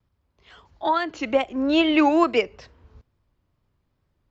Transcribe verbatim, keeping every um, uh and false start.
он тебя не любит